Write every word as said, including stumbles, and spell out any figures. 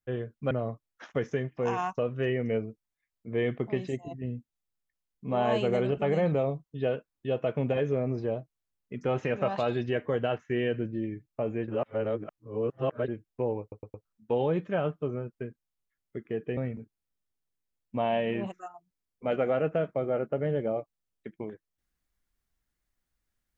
veio. Mas não, foi sem, foi, Ah, só veio mesmo. Veio porque pois tinha que é. vir. Eu Mas ainda agora não já tá planejei. grandão, já, já tá com dez anos já. Então, assim, Eu essa acho fase de acordar cedo, de fazer de lá, era outra fase boa. Boa entre aspas, né? Porque tem ainda. Mas, verdade. mas agora tá, agora tá bem legal. Tipo,